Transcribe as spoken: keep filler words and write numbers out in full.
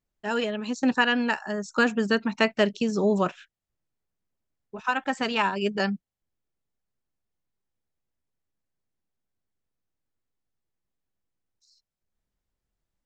قوي. انا بحس ان فعلا لا، سكواش بالذات محتاج تركيز اوفر وحركة سريعة جدا.